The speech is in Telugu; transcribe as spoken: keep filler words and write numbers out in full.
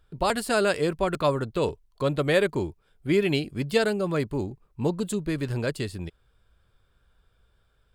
పాఠశాల ఏర్పాటు కావడంతో కొంతమేరకు వీరిని విద్యారంగం వైపు మొగ్గు చూపే విధంగా చేసింది.